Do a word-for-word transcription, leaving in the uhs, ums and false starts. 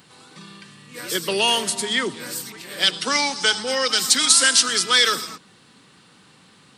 It belongs to you. And prove that more than two centuries later,